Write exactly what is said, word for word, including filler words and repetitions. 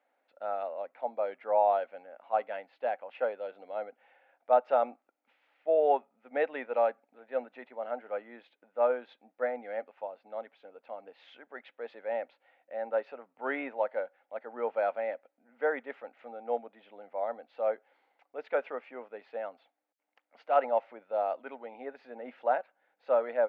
uh, like combo drive and high gain stack. I'll show you those in a moment. But um, for the medley that I, that I did on the G T one hundred, I used those brand new amplifiers ninety percent of the time. They're super expressive amps, and they sort of breathe like a like a real valve amp. Very different from the normal digital environment. So let's go through a few of these sounds. Starting off with uh, Little Wing here. This is an E flat. So we have